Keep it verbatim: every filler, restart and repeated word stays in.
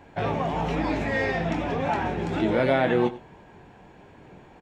ဒီဘက်ကတို့